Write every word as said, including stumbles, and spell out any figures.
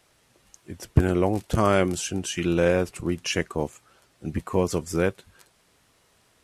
It's been a long time since she last read Chekhov, and because of that